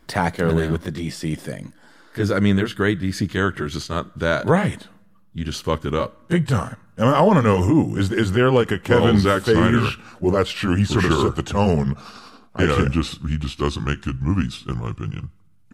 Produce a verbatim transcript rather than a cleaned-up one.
spectacularly with the D C thing. Because, I mean, there's great D C characters. It's not that. Right. You just fucked it up. Big time. And I want to know who. Is is there like a Kevin well, Zack Snyder? Well, that's true. He For sort of sure. set the tone. I yeah, can't. He just, he just doesn't make good movies, in my opinion.